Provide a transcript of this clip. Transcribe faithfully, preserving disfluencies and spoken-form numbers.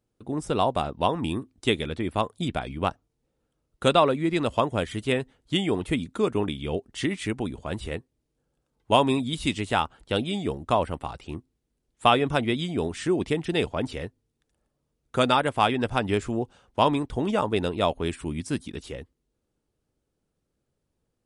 公司老板王明借给了对方一百余万，可到了约定的还款时间，殷勇却以各种理由迟迟不予还钱。王明一气之下将殷勇告上法庭，法院判决殷勇十五天之内还钱。可拿着法院的判决书，王明同样未能要回属于自己的钱。